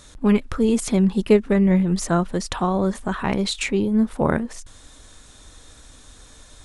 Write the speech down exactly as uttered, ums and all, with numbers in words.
When it pleased him, he could render himself as tall as the highest tree in the forest.